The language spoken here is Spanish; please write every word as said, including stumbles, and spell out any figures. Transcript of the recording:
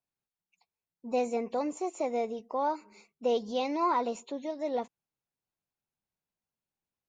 Desde entonces se dedicó de lleno al estudio de la filosofía.